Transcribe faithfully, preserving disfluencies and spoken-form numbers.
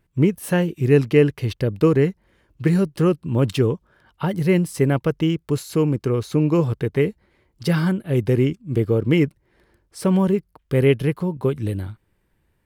ᱢᱤᱛᱥᱟᱭ ᱤᱨᱟᱹᱞᱜᱮᱞ ᱠᱷᱤᱥᱴᱟᱵᱫᱚ ᱨᱮ ᱵᱨᱤᱦᱚᱫᱨᱚᱛᱷ ᱢᱳᱣᱡᱚ ᱟᱡᱨᱮᱱ ᱥᱮᱱᱟᱯᱚᱛᱤ ᱯᱩᱥᱥᱚᱢᱤᱛᱨᱚ ᱥᱩᱝᱜᱚ ᱦᱚᱛᱮᱛᱮ ᱡᱟᱦᱟᱱ ᱟᱹᱭᱫᱟᱹᱨᱤ ᱵᱮᱜᱚᱨ ᱢᱤᱫ ᱥᱟᱢᱚᱨᱤᱠ ᱯᱮᱨᱮᱰ ᱨᱮᱠᱚ ᱜᱚᱡ ᱞᱮᱱᱟ ᱾